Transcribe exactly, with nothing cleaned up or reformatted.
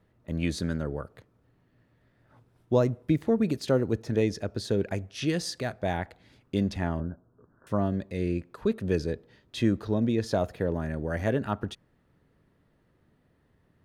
and use them in their work. Well, I, before we get started with today's episode, I just got back in town from a quick visit to Columbia, South Carolina, where I had an opportunity